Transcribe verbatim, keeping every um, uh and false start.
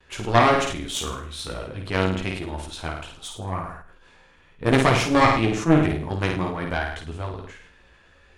"'To oblige to you, sir,' he said, again taking off his hat to the squire. "'And if I shall not be intruding, I'll make my way back to the village.'